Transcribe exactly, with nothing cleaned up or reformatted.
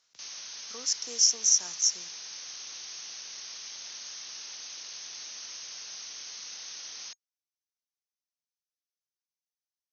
русские сенсации